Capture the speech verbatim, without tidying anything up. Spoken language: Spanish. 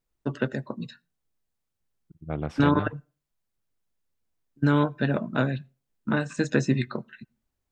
tu propia comida. La No, alacena. no, pero a ver, más específico.